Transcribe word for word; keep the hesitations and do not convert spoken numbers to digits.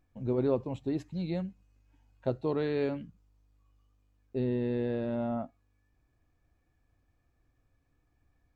говорил о том, что есть книги, которые э,